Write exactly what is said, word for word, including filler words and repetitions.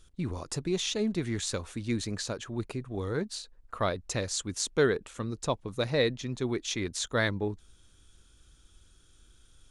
"You ought to be ashamed of yourself for using such wicked words," cried Tess with spirit from the top of the hedge into which she had scrambled.